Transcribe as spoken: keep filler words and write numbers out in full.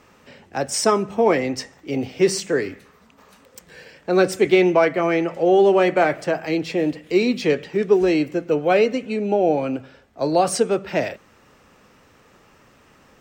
at some point in history. And let's begin by going all the way back to ancient Egypt, who believed that the way that you mourn a loss of a pet